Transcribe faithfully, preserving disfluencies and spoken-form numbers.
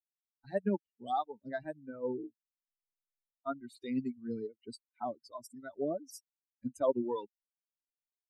I had no problem. Like, I had no understanding really of just how exhausting that was until the world